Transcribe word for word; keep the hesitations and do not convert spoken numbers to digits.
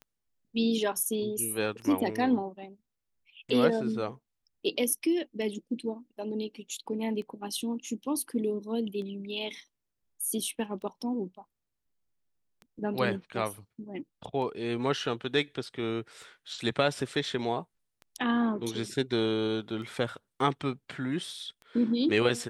Oui, genre, c'est, du vert, du tu sais, ça calme marron. en vrai. Et, Ouais, c'est euh, ça. et est-ce que, bah, du coup, toi, étant donné que tu te connais en décoration, tu penses que le rôle des lumières, c'est super important ou pas dans ton Ouais, espace? grave. Ouais. Trop. Et moi, je suis un peu deg parce que je l'ai pas assez fait chez moi. Ah, ok. Donc, j'essaie de, de le faire un peu plus. Mhm. Mais ouais, c'est